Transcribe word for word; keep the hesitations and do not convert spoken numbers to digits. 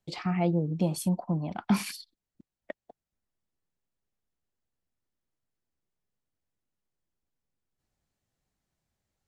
他还有一点辛苦你了。